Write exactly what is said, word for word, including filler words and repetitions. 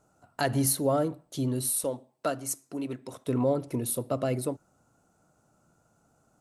à des soins qui ne sont pas disponibles pour tout le monde, qui ne sont pas, par exemple,